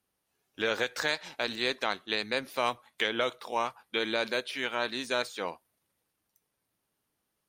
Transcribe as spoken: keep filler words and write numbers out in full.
Le retrait a lieu dans les mêmes formes que l'octroi de la naturalisation.